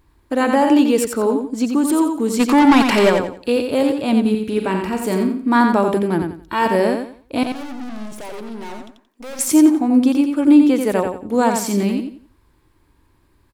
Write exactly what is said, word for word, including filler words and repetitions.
रड्रिगेजखौ जिगुजौ गुजिगु मायथाइयाव ए एल एम भि पि बान्थाजों मान बाउदोंमोन आरो एम एल बिनि जारिमिनाव देरसिन हमगिरिफोरनि गेजेराव गुवारसिनै